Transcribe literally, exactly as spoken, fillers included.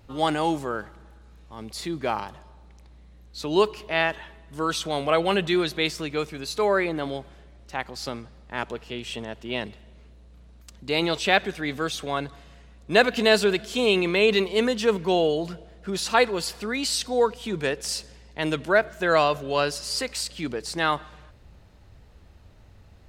won over um, to God. So look at verse one. What I want to do is basically go through the story, and then we'll tackle some application at the end. Daniel chapter three, verse one. Nebuchadnezzar the king made an image of gold whose height was three score cubits, and the breadth thereof was six cubits. Now,